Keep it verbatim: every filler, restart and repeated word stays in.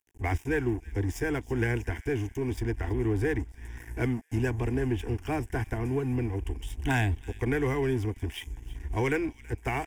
بعثنا له رسالة قل هل تحتاج تونس إلى تحوير وزاري أم إلى برنامج إنقاذ تحت عنوان منع تونس. آه. وقلنا له هاو لازمك تمشي. أولا التع...